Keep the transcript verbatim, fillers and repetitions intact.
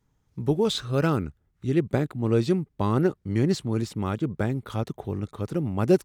بہٕ گوس حٲران ییٚلہ بینک ملٲزم پانہٕ میٲنس مٲلس ماجہ بینک کھاتہٕ کھولنہٕ خٲطرٕ مدد